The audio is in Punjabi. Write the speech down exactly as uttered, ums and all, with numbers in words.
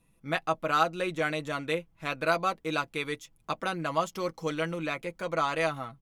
ਮੈਂ ਅਪਰਾਧ ਲਈ ਜਾਣੇ ਜਾਂਦੇ ਹੈਦਰਾਬਾਦ ਇਲਾਕੇ ਵਿੱਚ ਆਪਣਾ ਨਵਾਂ ਸਟੋਰ ਖੋਲ੍ਹਣ ਨੂੰ ਲੈ ਕੇ ਘਬਰਾ ਰਿਹਾ ਹਾਂ।